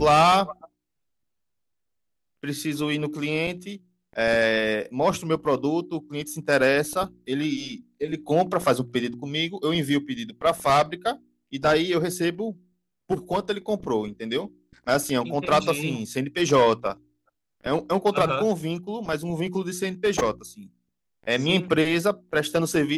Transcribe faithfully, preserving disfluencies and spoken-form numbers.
lá, preciso ir no cliente, é, mostro o meu produto, o cliente se interessa, ele, ele compra, faz um pedido comigo, eu envio o pedido para a fábrica e daí eu recebo por quanto ele comprou, entendeu? Mas assim, é um Entendi. contrato assim, C N P J. É um, é um contrato uhum. com vínculo, mas um vínculo de C N P J, assim. É Sim. minha empresa prestando serviço